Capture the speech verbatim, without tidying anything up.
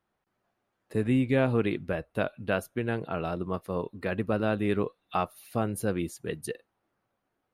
ތެދީގައިހުރި ބައްތަ ޑަސްބިނަށް އަޅާލުމަށްފަހު ގަޑިބަލާލިއިރު އައްފަންސަވީސް ވެއްޖެ